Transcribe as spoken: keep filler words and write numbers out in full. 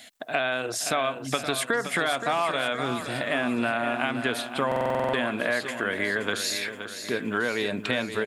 Uh, so, uh, but the scripture I thought of, and uh, I'm just throwing in extra here. This didn't really intend for it